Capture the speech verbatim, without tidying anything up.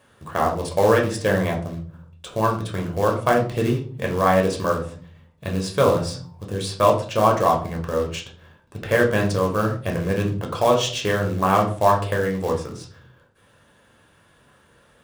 The crowd was already staring at them, torn between horrified pity and riotous mirth, and as Phyllis, with her svelte jaw-dropping, approached, the pair bent over and emitted a college cheer in loud, far-carrying voices.